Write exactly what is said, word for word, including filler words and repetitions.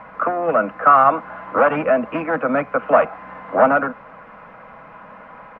cool and calm, ready and eager to make the flight. one hundred